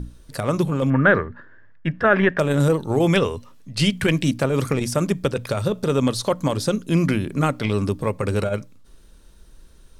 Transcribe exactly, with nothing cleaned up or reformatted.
கலந்து கொள்ள முன்னர் இத்தாலிய தலைநகர் ரோமில் ஜி டுவெண்டி தலைவர்களை சந்திப்பதற்காக பிரதமர் ஸ்காட் மாரிசன் இன்று நாட்டிலிருந்து புறப்படுகிறார்.